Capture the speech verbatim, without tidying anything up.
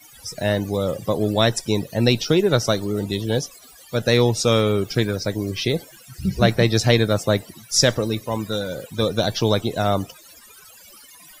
and were but were white skinned, and they treated us like we were indigenous, but they also treated us like we were shit. Like they just hated us like separately from the the, the actual like um